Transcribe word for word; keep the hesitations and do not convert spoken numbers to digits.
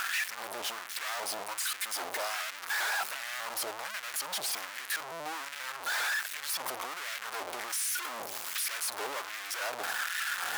you know, those are vows and creatures of God. Um, so, man, that's interesting. It could be, you know, interesting for Buddha. I know the biggest sensibility is Adam.